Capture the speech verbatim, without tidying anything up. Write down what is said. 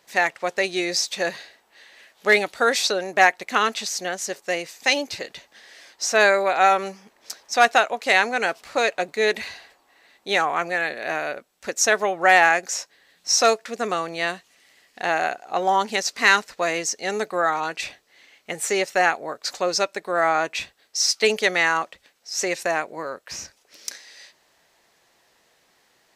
In fact, what they use to bring a person back to consciousness if they fainted. So, um, so I thought, okay, I'm going to put a good, you know, I'm going to uh, put several rags soaked with ammonia uh, along his pathways in the garage and see if that works. Close up the garage, stink him out, see if that works.